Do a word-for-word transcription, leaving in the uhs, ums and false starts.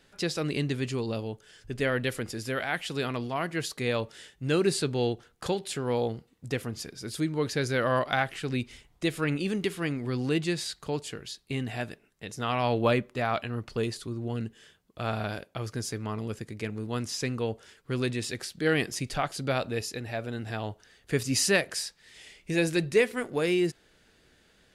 just on the individual level that there are differences. There are actually, on a larger scale, noticeable cultural differences. As Swedenborg says, there are actually differing, even differing religious cultures in heaven. It's not all wiped out and replaced with one, uh, I was going to say monolithic again, with one single religious experience. He talks about this in Heaven and Hell fifty-six. He says, the different ways